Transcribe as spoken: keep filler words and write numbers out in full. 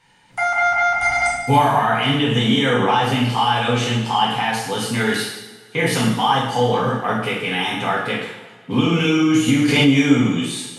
For our end-of-the-year Rising Tide Ocean podcast listeners, here's some bipolar Arctic and Antarctic blue news you can use.